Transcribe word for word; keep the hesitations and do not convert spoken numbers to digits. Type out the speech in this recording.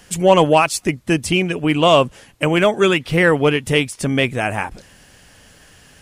just want to watch the, the team that we love, and we don't really care what it takes to make that happen.